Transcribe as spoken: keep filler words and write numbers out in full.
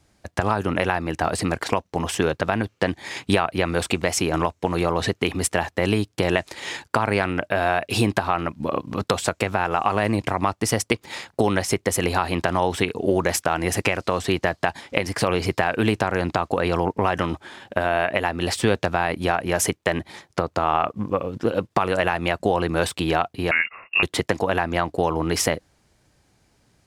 että laidun eläimiltä on esimerkiksi loppunut syötävä nytten ja, ja myöskin vesi on loppunut, jolloin sitten ihmiset lähtee liikkeelle. Karjan äh, hintahan tuossa keväällä aleni dramaattisesti, kunnes sitten se lihahinta nousi uudestaan ja se kertoo siitä, että ensiksi oli sitä ylitarjontaa, kun ei ollut laidun äh, eläimille syötävää ja, ja sitten tota, paljon eläimiä kuoli myöskin ja, ja nyt sitten kun eläimiä on kuollut, niin se